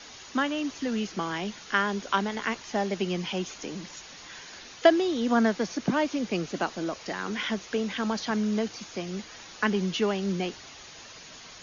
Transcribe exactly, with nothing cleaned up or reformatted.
My name's Louise Mai, and I'm an actor living in Hastings. For me, one of the surprising things about the lockdown has been how much I'm noticing and enjoying nature.